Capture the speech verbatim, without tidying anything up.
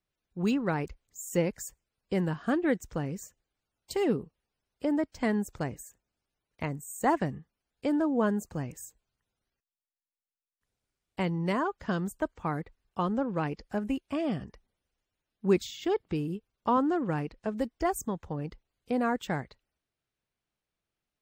we write six in the hundreds place, two in the tens place, and seven in the ones place. And now comes the part on the right of the and, which should be on the right of the decimal point in our chart.